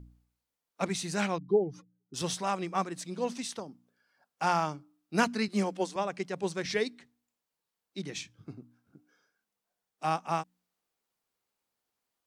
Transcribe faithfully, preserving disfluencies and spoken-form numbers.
aby si zahral golf so slávnym americkým golfistom. A na tri dní ho pozval a keď ťa pozve šejk, ideš. A, a